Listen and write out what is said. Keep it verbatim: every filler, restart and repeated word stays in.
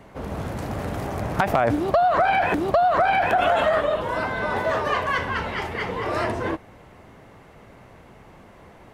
High five.